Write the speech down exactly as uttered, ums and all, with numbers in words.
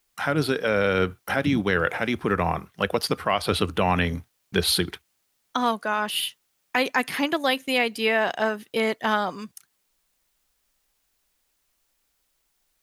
how does it, uh, how do you wear it? How do you put it on? Like, what's the process of donning this suit? Oh gosh. I I kinda like the idea of it, um